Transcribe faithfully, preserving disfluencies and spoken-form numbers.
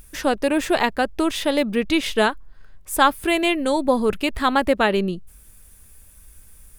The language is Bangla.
সতেরোশো একাত্তর সালে ব্রিটিশরা সাফ্রেনের নৌবহরকে থামাতে পারেনি।